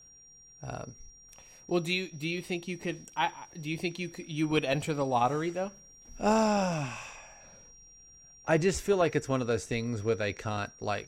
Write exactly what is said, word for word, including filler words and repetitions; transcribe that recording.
Um, well, do you do you think you could? I, do you think you could, you would enter the lottery though? Ah, uh, I just feel like it's one of those things where they can't like